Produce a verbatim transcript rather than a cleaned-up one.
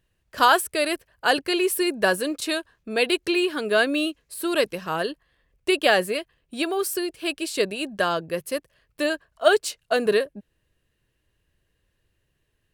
خاصكرِتھ الکلی سۭتۍ دزُن چھِ میڈیکلی ہنگٲمی صورتہِ حال تِکیازِ یِمو سۭتۍ ہیٚکہِ شدید داغ گٔژھتھ تہٕ أچھ أنٛدرٕ۔